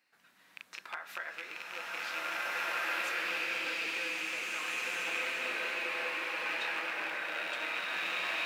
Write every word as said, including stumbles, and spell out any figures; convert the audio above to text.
depart for every location.